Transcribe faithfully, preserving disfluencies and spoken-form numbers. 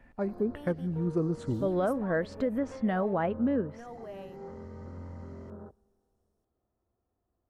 I think have you used a little. Below her stood the snow-white moose.